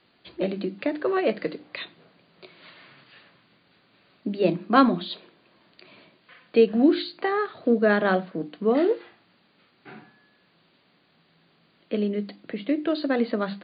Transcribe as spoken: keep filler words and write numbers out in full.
Eli tykkäätkö vai etkö tykkää? Bien, vamos. ¿Te gusta jugar al fútbol? Eli nyt pystyt tuossa välissä vastaamaan.